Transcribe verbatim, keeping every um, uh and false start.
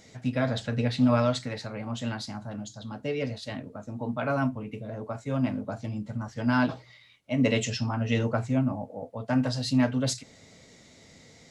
prácticas, las prácticas innovadoras que desarrollamos en la enseñanza de nuestras materias, ya sea en educación comparada, en política de educación, en educación internacional, en derechos humanos y educación o, o, o tantas asignaturas que